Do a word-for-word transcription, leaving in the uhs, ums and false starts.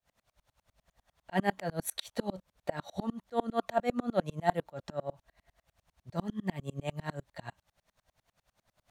あなたの透き通った本当の食べ物になることをどんなに願うか。